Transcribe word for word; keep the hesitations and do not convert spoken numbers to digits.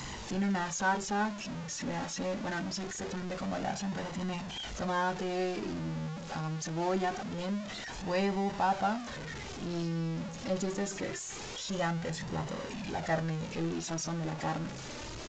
Tiene una salsa que se le hace, bueno, no sé exactamente cómo la hacen, pero tiene tomate y um, cebolla también, huevo, papa. Y el chiste es que es gigante ese plato, la carne, el sazón de la carne.